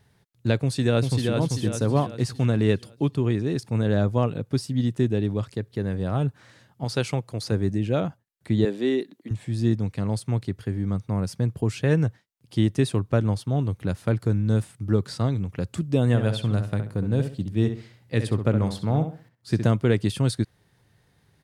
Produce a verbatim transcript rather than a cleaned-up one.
La considération, considération suivante, c'était de savoir est-ce qu'on allait être autorisé, est-ce qu'on allait avoir la possibilité d'aller voir Cap Canaveral, en sachant qu'on savait déjà qu'il y avait une fusée, donc un lancement qui est prévu maintenant la semaine prochaine, qui était sur le pas de lancement, donc la Falcon neuf Block cinq, donc la toute dernière la version de la Falcon neuf qui devait être sur le pas de lancement. C'était un peu la question, est-ce que